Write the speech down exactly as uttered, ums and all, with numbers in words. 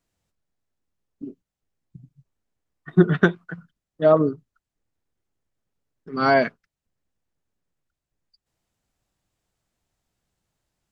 يلا معاك.